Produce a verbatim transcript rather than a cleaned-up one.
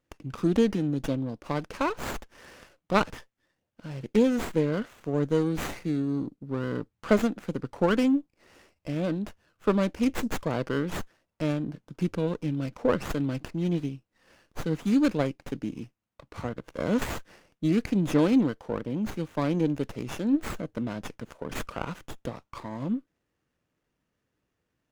included in the general podcast, but uh, it is there for those who were present for the recording and for my paid subscribers and the people in my course and my community. So if you would like to be a part of this, you can join recordings. You'll find invitations at the magic of horsecraft dot com.